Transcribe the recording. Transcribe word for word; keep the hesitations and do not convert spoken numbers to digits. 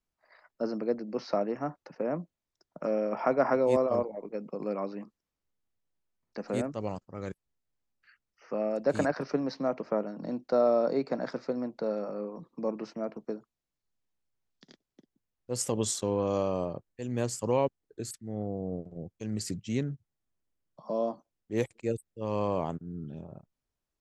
لازم بجد تبص عليها، انت فاهم. أه حاجه حاجه اكيد ولا طبعا. اروع بجد والله العظيم، انت اكيد فاهم. طبعا هتفرج عليه. فده كان اكيد. اخر فيلم سمعته فعلا. انت ايه كان اخر فيلم انت آه، برضو سمعته كده؟ يا اسطى بص، هو فيلم يا اسطى رعب، اسمه فيلم سجين. اه. بيحكي يا اسطى عن